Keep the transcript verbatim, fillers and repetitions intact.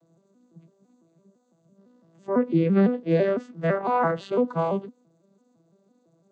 For even if there are so-called